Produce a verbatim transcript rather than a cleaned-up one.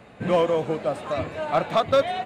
गौरव होत असतात। अर्थातच